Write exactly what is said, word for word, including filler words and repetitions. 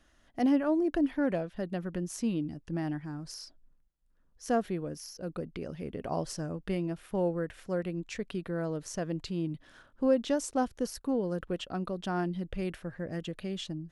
and had only been heard of, had never been seen at the manor house. Sophie was a good deal hated also, being a forward, flirting, tricky girl of seventeen, who had just left the school at which Uncle John had paid for her education.